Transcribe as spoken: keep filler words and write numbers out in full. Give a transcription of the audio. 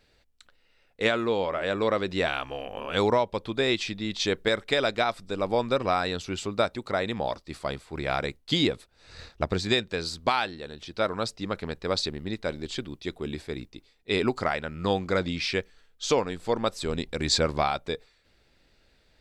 E allora, e allora vediamo. Europa Today ci dice: perché la gaffe della von der Leyen sui soldati ucraini morti fa infuriare Kiev. La presidente sbaglia nel citare una stima che metteva assieme i militari deceduti e quelli feriti, e l'Ucraina non gradisce. Sono informazioni riservate.